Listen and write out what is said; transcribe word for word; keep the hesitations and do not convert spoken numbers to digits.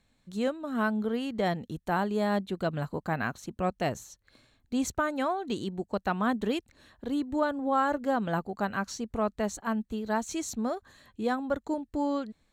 Belgium, Hungary, dan Italia juga melakukan aksi protes. Di Spanyol, di ibu kota Madrid, ribuan warga melakukan aksi protes anti-rasisme yang berkumpul